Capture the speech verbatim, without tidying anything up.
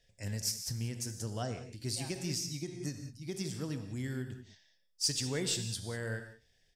And it's, to me, it's a delight because yeah. you get these, you get the, you get these really weird situations where